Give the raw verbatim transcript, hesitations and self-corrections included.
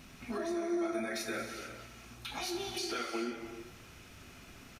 We're excited about the next step. Step one.